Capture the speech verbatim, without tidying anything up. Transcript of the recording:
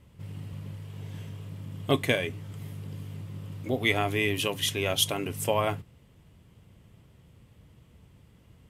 Okay, what we have here is obviously our standard fire.